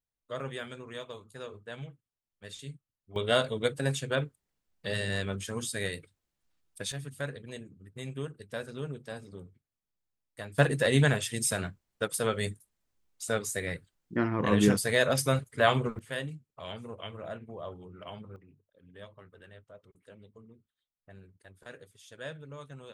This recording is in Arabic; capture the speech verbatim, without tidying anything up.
جرب يعملوا رياضه وكده قدامه. ماشي. وجا- وجاب ثلاث شباب آه ما بيشربوش سجاير. فشاف الفرق بين الاثنين دول، الثلاثه دول والثلاثه دول، كان فرق تقريبا عشرين سنه. ده بسبب ايه؟ بسبب السجاير. يا نهار يعني بيشرب ابيض. سجاير اصلا تلاقي عمره الفعلي او عمره عمر قلبه او العمر ال- اللياقه البدنيه بتاعته والكلام ده كله، كان كان فرق في الشباب اللي هو كانوا